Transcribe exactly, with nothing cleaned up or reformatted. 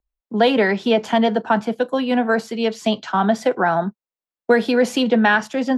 Later, he attended the Pontifical University of Saint Thomas at Rome, where he received a master's in